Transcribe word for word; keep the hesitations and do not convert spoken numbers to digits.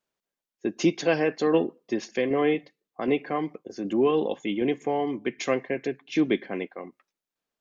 The tetrahedral disphenoid honeycomb is a dual of the uniform, bit-truncated cubic honeycomb.